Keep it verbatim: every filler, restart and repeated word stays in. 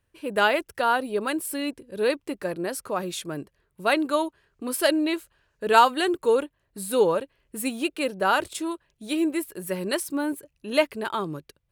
ہدایت کار یِمن سۭتۍ رٲبطہٕ کرنس خوٲہش مند، وونہِ گوٚو، مصنف راولن کوٚر زور زِ یہِ کِردار چھُ یِہنٛدِس ذہنس منٛز لیکھنہٕ آمُت۔